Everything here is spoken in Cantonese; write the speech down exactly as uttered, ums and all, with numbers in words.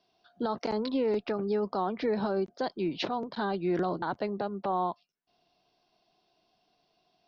落緊雨仲要趕住去鰂魚涌太裕路打乒乓波